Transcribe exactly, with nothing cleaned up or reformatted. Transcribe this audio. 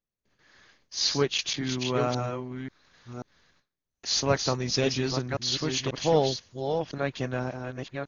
switch to uh, select on these edges and switch to full, full, and I can uh, make out.